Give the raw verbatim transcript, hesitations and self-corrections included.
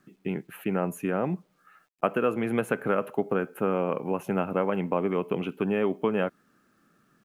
financiám. A teraz my sme sa krátko pred vlastne nahrávaním bavili o tom, že to nie je úplne